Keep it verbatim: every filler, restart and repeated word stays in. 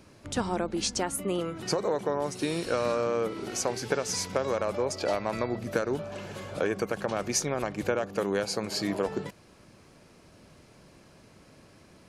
Čo ho robí šťastným? Z hodou okolností e, som si teraz spravil radosť a mám novú gitaru. Je to taká moja vysnívaná gitara, ktorú ja som si v roku